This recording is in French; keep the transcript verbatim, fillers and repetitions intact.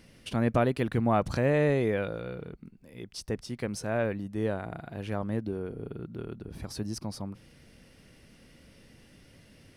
Je t'en ai parlé quelques mois après et, euh, et petit à petit comme ça l'idée a, a germé de, de, de faire ce disque ensemble.